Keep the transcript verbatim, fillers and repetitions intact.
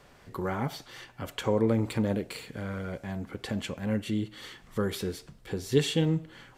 graphs of totaling kinetic uh, and potential energy versus position